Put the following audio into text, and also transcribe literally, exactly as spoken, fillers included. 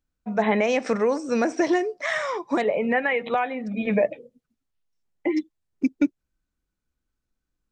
بهنايا في الرز مثلا، ولا ان انا يطلع لي زبيبه؟